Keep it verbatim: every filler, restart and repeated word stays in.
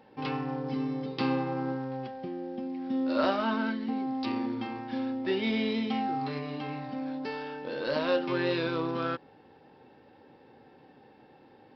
I do believe that we were